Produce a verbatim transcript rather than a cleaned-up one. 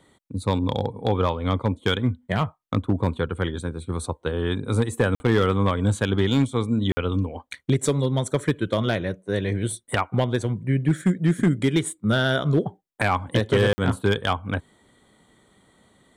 sånn overhaling av kantkjøring. Ja. Men to kantkjørte felger som jeg skulle få satt det i. Altså, i stedet for å gjøre det den dagen jeg selger bilen, så gjør jeg det nå. Litt som når man skal flytte ut av en leilighet eller hus. Ja. Man liksom, du, du, du fuger listene nå. Ja, ikke mens du, ja, nett.